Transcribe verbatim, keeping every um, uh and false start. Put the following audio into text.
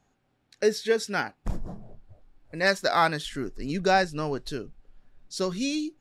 It's just not. And that's the honest truth. And you guys know it too. So he